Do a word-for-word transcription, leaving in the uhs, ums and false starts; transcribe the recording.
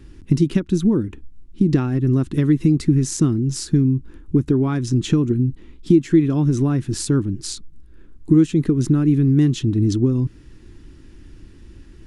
And he kept his word. He died and left everything to his sons, whom, with their wives and children, he had treated all his life as servants. Grushenka was not even mentioned in his will.